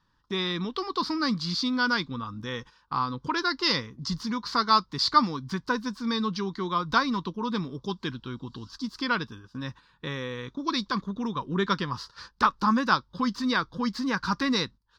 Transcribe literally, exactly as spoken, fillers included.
で、もともとそんなに自信がない子なんで、あの、これだけ実力差があって、しかも絶対絶命の状況が大のところでも起こってるということを突きつけられてですね、えー、ここで一旦心が折れかけます。だ、ダメだ、こいつには、こいつには勝てねえ。